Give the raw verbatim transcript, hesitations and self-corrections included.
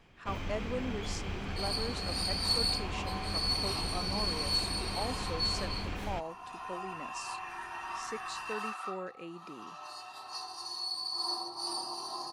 How Edwin received letters of exhortation from Pope Honorius, who also sent the Paul to Paulinus. six thirty-four A D